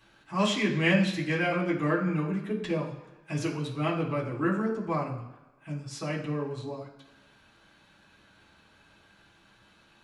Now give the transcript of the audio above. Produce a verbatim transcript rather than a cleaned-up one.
How she had managed to get out of the garden nobody could tell, as it was bounded by the river at the bottom, and the side door was locked.